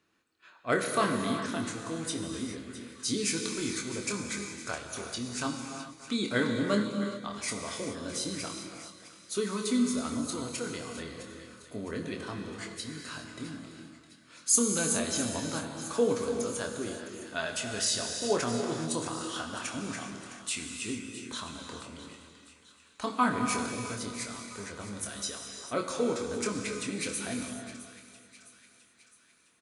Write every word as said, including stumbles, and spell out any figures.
而范蠡看出勾践的为人，及时退出了政治，改做经商，避而无闷啊，受到后人的欣赏。所以说，君子啊能做到这两类人，古人对他们都是极肯定的。宋代宰相王旦寇准则在对呃这个小过上的不同做法，很大程度上取决于他们不同命运。他们二人是同科进士啊，都是当过宰相，而寇准的政治军事才能